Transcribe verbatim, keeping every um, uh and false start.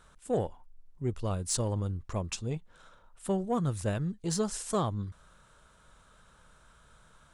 "Four," replied Solomon promptly, "for one of them is a thumb."